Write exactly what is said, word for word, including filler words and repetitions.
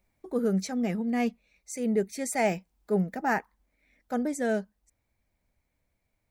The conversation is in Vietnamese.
của Hường trong ngày hôm nay xin được chia sẻ cùng các bạn. Còn bây giờ,